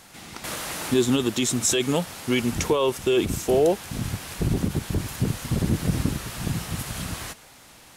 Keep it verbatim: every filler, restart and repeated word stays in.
Here's another decent signal, reading twelve thirty-four.